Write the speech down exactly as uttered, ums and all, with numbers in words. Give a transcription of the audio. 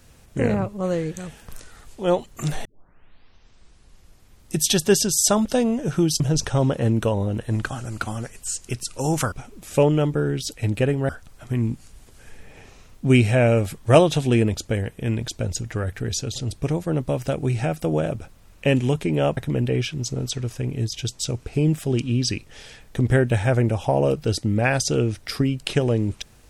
Yeah. yeah. Well, there you go. Well, it's just, this is something who's has come and gone and gone and gone. It's it's over. Phone numbers and getting rare. I mean, we have relatively inexp- inexpensive directory assistants, but over and above that, we have the web. And looking up recommendations and that sort of thing is just so painfully easy compared to having to haul out this massive tree-killing